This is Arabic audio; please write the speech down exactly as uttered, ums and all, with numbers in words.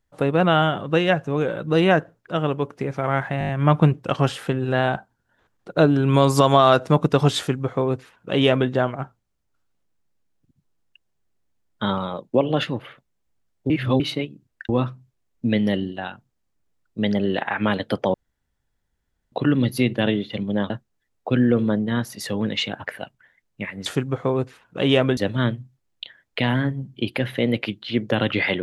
طيب انا ضيعت وق- ضيعت اغلب وقتي صراحة، يعني ما كنت اخش في ال- المنظمات، ما كنت اخش في البحوث ايام الجامعة. آه والله شوف، هو شيء هو من ال من الأعمال التطوعية. كل ما تزيد درجة المنافسة كل ما الناس يسوون أشياء أكثر. يعني في البحوث ايام زمان كان يكفي إنك تجيب درجة حلوة.